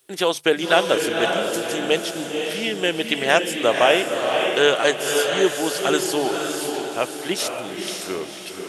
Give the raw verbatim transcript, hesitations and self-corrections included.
Nicht aus Berlin anders. In Berlin sind die Menschen viel mehr mit dem Herzen dabei, äh, als hier, wo es alles so verpflichtend wirkt.